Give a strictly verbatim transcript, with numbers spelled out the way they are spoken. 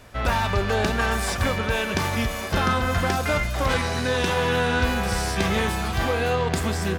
Babbling and scribbling, he found it rather frightening to see his well-twisted